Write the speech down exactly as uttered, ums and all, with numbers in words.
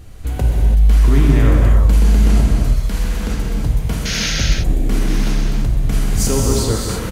Green arrow. Silver surfer.